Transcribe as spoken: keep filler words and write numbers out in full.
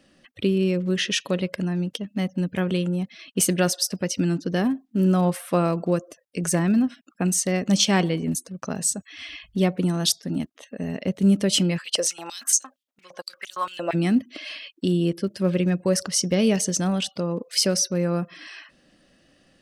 при Высшей школе экономики на это направление и собиралась поступать именно туда, но в год экзаменов, в конце, в начале одиннадцатого класса, я поняла, что нет, это не то, чем я хочу заниматься. Был такой переломный момент, и тут во время поисков себя я осознала, что все свое